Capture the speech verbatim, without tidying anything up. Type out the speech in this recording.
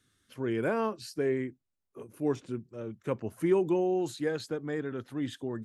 three and outs. They forced a, a couple field goals. Yes, that made it a three-score